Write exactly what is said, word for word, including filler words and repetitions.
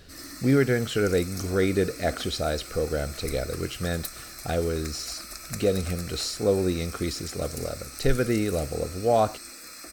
we were doing sort of a graded exercise program together, which meant I was getting him to slowly increase his level of activity, level of walk.